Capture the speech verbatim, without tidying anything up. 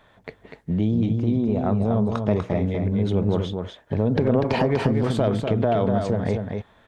دي دي أنظمة مختلفة يعني بالنسبة للبورصة. لو أنت جربت حاجة في البورصة قبل كده، أو مثلا إيه